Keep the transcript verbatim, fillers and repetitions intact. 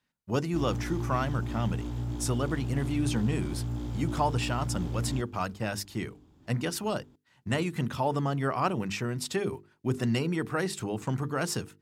Whether you love true crime or comedy, celebrity interviews or news, you call the shots on what's in your podcast queue. And guess what? Now you can call them on your auto insurance too with the Name Your Price tool from Progressive.